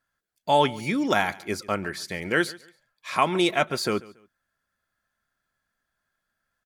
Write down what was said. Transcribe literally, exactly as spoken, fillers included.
All you lack is understanding. There's how many episodes